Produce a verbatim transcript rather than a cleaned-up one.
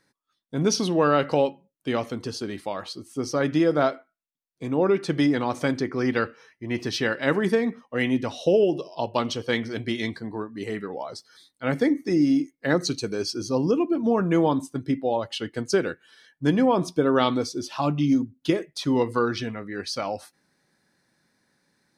And this is where I call it the authenticity farce. It's this idea that in order to be an authentic leader, you need to share everything, or you need to hold a bunch of things and be incongruent behavior-wise. And I think the answer to this is a little bit more nuanced than people actually consider. The nuanced bit around this is, how do you get to a version of yourself